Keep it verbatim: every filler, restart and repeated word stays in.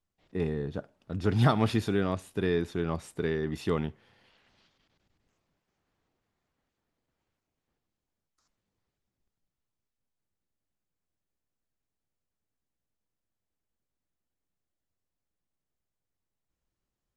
E cioè, aggiorniamoci sulle nostre, sulle nostre visioni.